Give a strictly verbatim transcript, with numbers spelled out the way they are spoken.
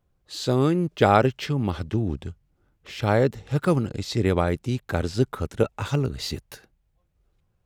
سٲنۍ چارٕ چھ محدود! شاید ہیٚکو نہٕ أسۍ ریوایتی قرضہٕ خٲطرٕ اہل ٲستھ ۔